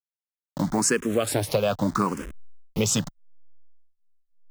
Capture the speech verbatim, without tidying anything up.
On pensait pouvoir s'installer à Concorde. Mais c'est